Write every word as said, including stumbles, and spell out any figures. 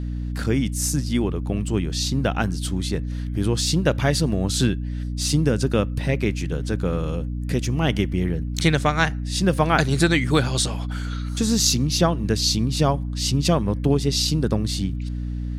可以刺激我的工作有新的案子出现，比如说新的拍摄模式，新的这个 package 的这个可以去卖给别人，新的方案，新的方案。哎，你真的语汇好手，就是行销，你的行销，行销有没有多一些新的东西？